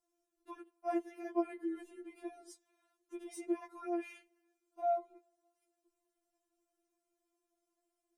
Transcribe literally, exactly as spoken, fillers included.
But I think I might agree with you because the D C backlash, um,